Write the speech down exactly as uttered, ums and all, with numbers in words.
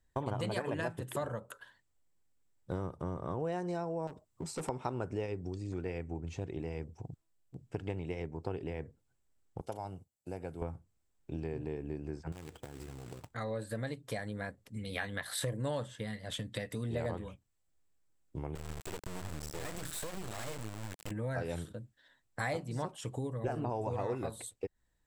اه ما ما الدنيا جاي لك كلها بقى في الكلام. بتتفرج. اه اه هو يعني هو مصطفى محمد لعب، وزيزو لعب، وبن شرقي لعب، وفرجاني لعب، وطارق لعب، وطبعا لا جدوى ل- ل- ل- للزمالك في هذه المباراة. هو الزمالك يعني ما يعني ما خسرناش يعني عشان ت- تقول لا يا راجل، جدول. امال ازاي؟ عادي خسرنا عادي، اللي هو آه يعني خ- آه عادي بالظبط. ماتش كورة لا ما هو والكورة هقول لك، حظ.